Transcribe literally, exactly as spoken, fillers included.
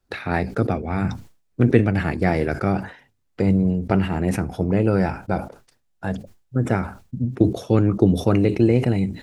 ท้ายก็แบบว่ามันเป็นปัญหาใหญ่แล้วก็เป็นปัญหาในสังคมได้เลยอ่ะแบบอาจมาจากบุคคลกลุ่มคนเล็กๆอะไร